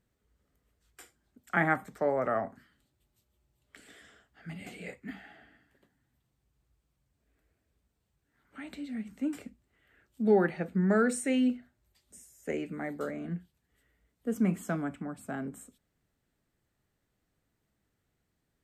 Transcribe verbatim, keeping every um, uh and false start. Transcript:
I have to pull it out. I'm an idiot. Why did I think? Lord have mercy. Save my brain. This makes so much more sense.